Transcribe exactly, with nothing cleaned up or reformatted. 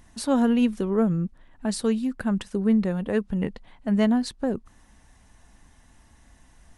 I saw her leave the room. I saw you come to the window and open it, and then I spoke."